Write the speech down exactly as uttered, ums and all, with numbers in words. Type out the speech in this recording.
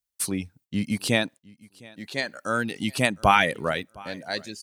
You you can't you, you can't you can't earn it. You can't buy it, right? And I just